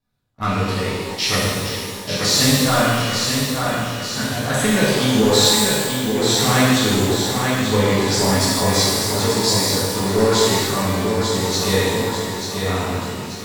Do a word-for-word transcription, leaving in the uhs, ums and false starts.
undertake change. At the same time, at the same time, I think that he was, that he was trying to, was trying to wave his lines policy, because it was the worst economy, the worst it was getting.